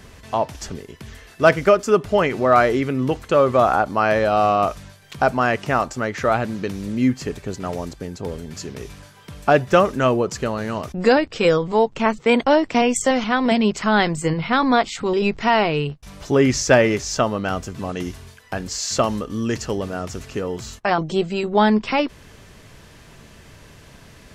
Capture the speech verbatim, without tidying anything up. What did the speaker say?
up to me. Like, it got to the point where I even looked over at my, uh, at my account to make sure I hadn't been muted because no one's been talking to me. I don't know what's going on. Go kill Vorkath then. Okay, so how many times and how much will you pay? Please say some amount of money and some little amount of kills. I'll give you one K.